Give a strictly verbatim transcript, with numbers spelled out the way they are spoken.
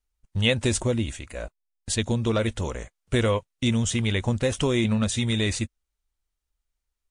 Niente squalifica. Secondo la Rettore, però, in un simile contesto e in una simile situazione